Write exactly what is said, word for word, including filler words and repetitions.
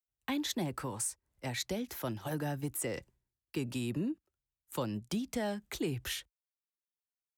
Ein Schnellkurs, erstellt von Holger Witzel. Gegeben von Dieter Klebsch.